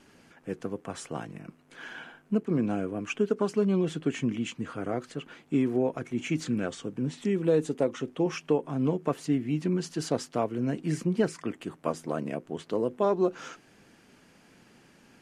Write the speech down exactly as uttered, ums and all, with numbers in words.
этого послания. Напоминаю вам, что это послание носит очень личный характер, и его отличительной особенностью является также то, что оно, по всей видимости, составлено из нескольких посланий апостола Павла,